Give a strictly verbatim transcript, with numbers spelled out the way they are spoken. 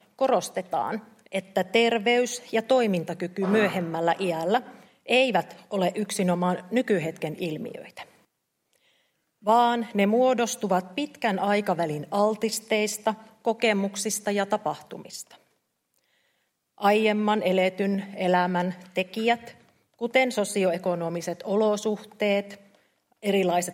Korostetaan, että terveys ja toimintakyky myöhemmällä iällä eivät ole yksinomaan nykyhetken ilmiöitä, vaan ne muodostuvat pitkän aikavälin altisteista, kokemuksista ja tapahtumista. Aiemman eletyn elämän tekijät, kuten sosioekonomiset olosuhteet, erilaiset